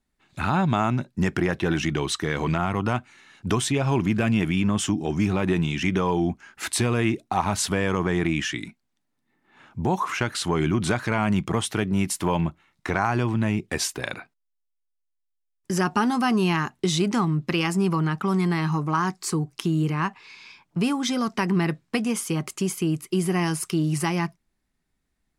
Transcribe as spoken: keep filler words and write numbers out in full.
Háman, nepriateľ židovského národa, dosiahol vydanie výnosu o vyhladení Židov v celej Ahasvérovej ríši. Boh však svoj ľud zachráni prostredníctvom kráľovnej Ester. Za panovania Židom priaznivo nakloneného vládcu Kýra využilo takmer päťdesiat tisíc izraelských zajatcov